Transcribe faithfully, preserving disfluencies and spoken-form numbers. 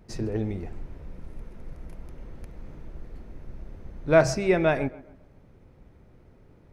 العلمية، لا سيما إن